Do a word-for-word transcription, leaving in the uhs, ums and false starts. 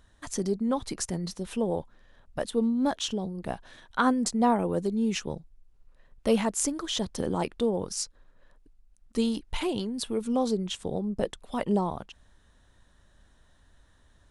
The ladder did not extend to the floor, but were much longer and narrower than usual. They had single shutter-like doors. The panes were of lozenge form, but quite large.